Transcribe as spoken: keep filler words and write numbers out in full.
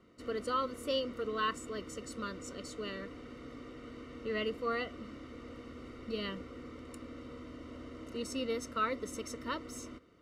But it's all the same for the last, like, six months, I swear. You ready for it? Yeah. Do you see this card, the Six of Cups?